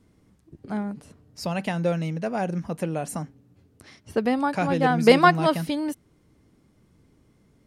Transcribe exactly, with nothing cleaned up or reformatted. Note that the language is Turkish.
Evet. Sonra kendi örneğimi de verdim hatırlarsan. İşte benim aklıma gel benim aklıma film